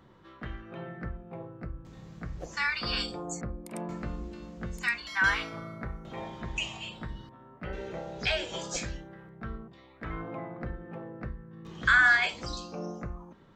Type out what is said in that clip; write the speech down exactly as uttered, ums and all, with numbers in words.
thirty-eight, thirty-nine, eight, I,